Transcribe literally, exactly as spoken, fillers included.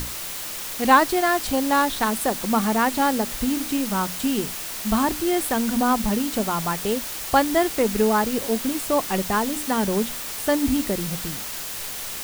રાજ્યના છેલ્લા શાસક મહારાજા લખધીરજી વાઘજીએ ભારતીય સંઘમાં ભળી જવા માટે પંદર ફેબ્રુઆરી ઓગણીસો અડતાલીસના રોજ સંધિ કરી હતી.